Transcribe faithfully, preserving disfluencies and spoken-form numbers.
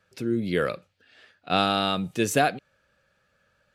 through Europe. Um, does that